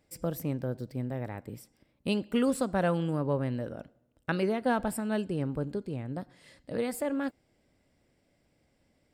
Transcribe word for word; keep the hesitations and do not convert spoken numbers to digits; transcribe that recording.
diez por ciento de tu tienda gratis, incluso para un nuevo vendedor. A medida que va pasando el tiempo en tu tienda, debería ser más